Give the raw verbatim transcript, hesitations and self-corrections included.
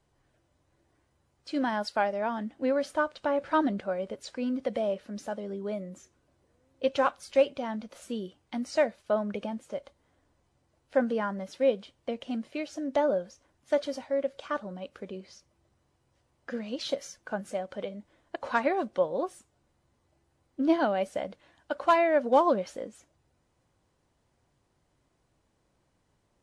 Two miles farther on we were stopped by a promontory that screened the bay from southerly winds. It dropped straight down to the sea, and surf foamed against it. From beyond this ridge there came fearsome bellows, such as a herd of cattle might produce. "Gracious!" Conseil put in. "A choir of bulls?" "No," I said. "A choir of walruses."